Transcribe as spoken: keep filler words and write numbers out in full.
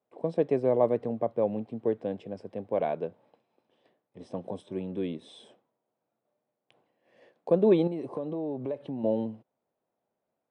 com certeza ela vai ter um papel muito importante nessa temporada. Eles estão construindo isso. Quando o, In, quando o Blackmon